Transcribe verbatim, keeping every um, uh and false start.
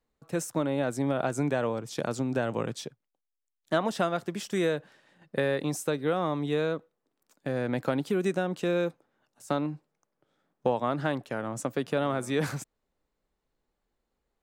تست کنه از این و از این در وارد شه، از اون در وارد شه. اما چند وقت پیش توی اینستاگرام یه مکانیکی رو دیدم که اصلا واقعا هنگ کردم. اصلا فکر کردم از یه